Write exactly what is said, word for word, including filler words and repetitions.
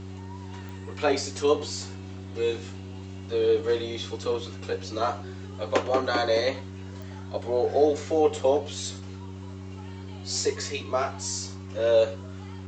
replace the tubs with the really useful tubs with the clips and that. I've got one down here. I brought all four tubs, six heat mats, uh,